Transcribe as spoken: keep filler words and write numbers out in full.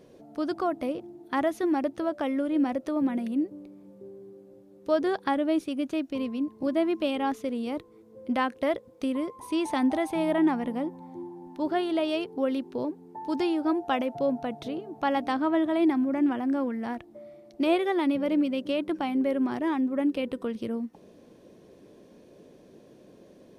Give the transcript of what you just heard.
புதுக்கோட்டை அரசு மருத்துவக் கல்லூரி மருத்துவமனையின் பொது அறுவை சிகிச்சை பிரிவின் உதவி பேராசிரியர் டாக்டர் திரு சி சந்திரசேகரன் அவர்கள் புகையிலையை ஒழிப்போம், புது யுகம் படைப்போம் பற்றி பல தகவல்களை நம்முடன் வழங்க உள்ளார். நேயர்கள் அனைவரும் இதை கேட்டு பயன்பெறுமாறு அன்புடன் கேட்டுக்கொள்கிறோம்.